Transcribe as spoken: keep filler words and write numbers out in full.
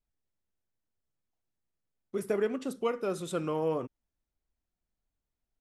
Pues te abría muchas puertas, o sea, no,